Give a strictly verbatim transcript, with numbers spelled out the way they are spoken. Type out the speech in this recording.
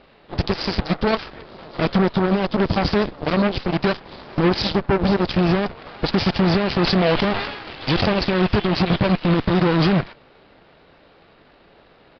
cette victoire à tous les Toulonnais, à tous les Français, vraiment je fais du cœur, mais aussi je ne veux pas oublier les Tunisiens, parce que je suis Tunisien, je suis aussi Marocain, j'ai trois nationalités donc je n'oublie pas mes pays d'origine.